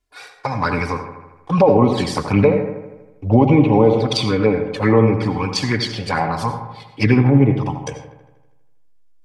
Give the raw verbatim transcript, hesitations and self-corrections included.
항상 만약에서 한 번 오를 수 있어. 근데 모든 경우에서 합치면은 결론은 그 원칙을 지키지 않아서 잃을 확률이 더 높대.